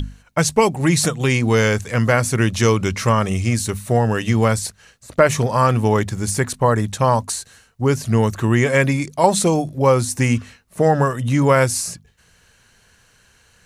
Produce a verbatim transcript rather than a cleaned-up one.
I spoke recently with Ambassador Joe Detrani. He's the former U S Special Envoy to the six-party talks with North Korea, and he also was the former U S